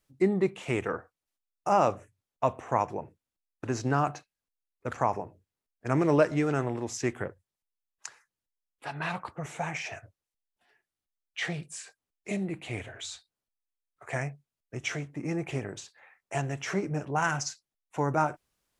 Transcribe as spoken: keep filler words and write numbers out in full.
indicator of a problem, but is not the problem. And I'm going to let you in on a little secret. The medical profession treats indicators, okay? They treat the indicators, and the treatment lasts for about